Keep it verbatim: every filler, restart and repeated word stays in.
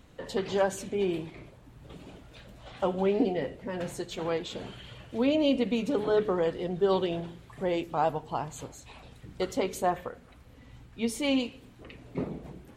to just be a winging it kind of situation. We need to be deliberate in building great Bible classes. It takes effort. You see,